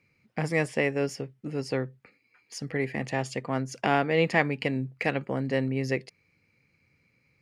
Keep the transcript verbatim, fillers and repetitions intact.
I was gonna say those are those are some pretty fantastic ones. Um, anytime we can kinda blend in music